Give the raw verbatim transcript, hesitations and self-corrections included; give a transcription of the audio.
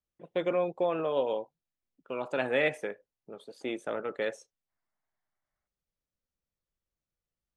fue con, con, los, con los tres D S. No sé si sabes lo que es.